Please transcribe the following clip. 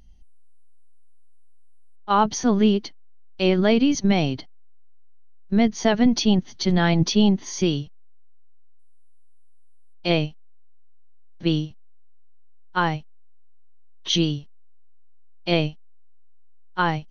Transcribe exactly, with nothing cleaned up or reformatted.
Obsolete, a lady's maid. mid seventeenth to nineteenth C. A. B. I. G. A. I.